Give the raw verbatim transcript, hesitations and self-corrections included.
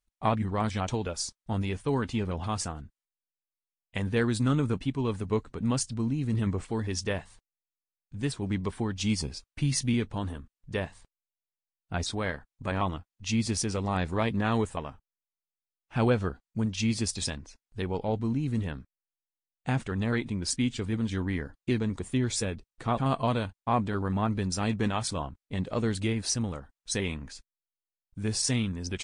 Abu Raja told us, on the authority of Al-Hasan. And there is none of the people of the book but must believe in him before his death. This will be before Jesus, peace be upon him, death. I swear, by Allah, Jesus is alive right now with Allah. However, when Jesus descends, they will all believe in him. After narrating the speech of Ibn Jarir, Ibn Kathir said, Qa'ada, Abdur Rahman bin Zayd bin Aslam, and others gave similar sayings. This saying is the